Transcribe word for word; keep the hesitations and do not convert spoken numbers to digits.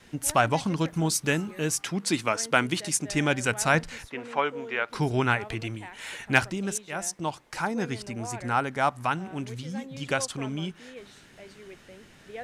Zwei-Wochen-Rhythmus, denn es tut sich was beim wichtigsten Thema dieser Zeit, den Folgen der Corona-Epidemie. Nachdem es erst noch keine richtigen Signale gab, wann und wie die Gastronomie